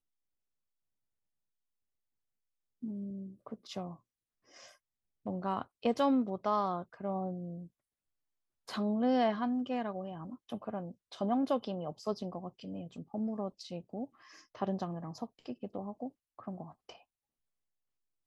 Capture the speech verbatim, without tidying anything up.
음, 그쵸. 뭔가 예전보다 그런 장르의 한계라고 해야 하나? 좀 그런 전형적임이 없어진 것 같긴 해요. 좀 허물어지고 다른 장르랑 섞이기도 하고 그런 것 같아.